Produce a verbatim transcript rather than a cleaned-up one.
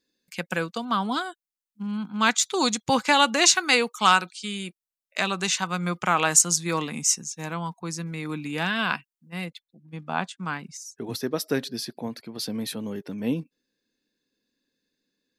que é para eu tomar uma, uma atitude, porque ela deixa meio claro que ela deixava meio pra lá essas violências. Era uma coisa meio ali, ah, né, tipo, me bate mais. Eu gostei bastante desse conto que você mencionou aí também.